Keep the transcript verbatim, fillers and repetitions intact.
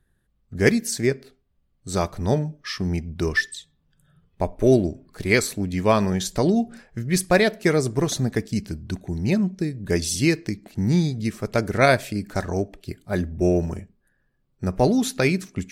Горит свет, за окном шумит дождь. По полу, креслу, дивану и столу в беспорядке разбросаны какие-то документы, газеты, книги, фотографии, коробки, альбомы. На полу стоит включенный